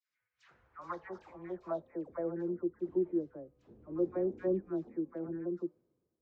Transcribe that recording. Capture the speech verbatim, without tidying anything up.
Number six, English Math two, five hundred fifty-two P S I. Number five, French Math two, five hundred fifty.